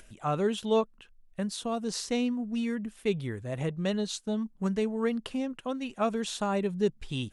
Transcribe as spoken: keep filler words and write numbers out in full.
The others looked and saw the same weird figure that had menaced them when they were encamped on the other side of the peak.